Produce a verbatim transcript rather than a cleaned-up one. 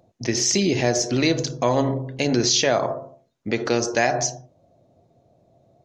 The sea has lived on in the shell, because that